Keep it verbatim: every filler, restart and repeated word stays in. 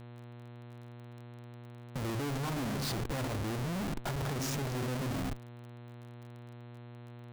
Les deux grands se perdent au début après ces événements.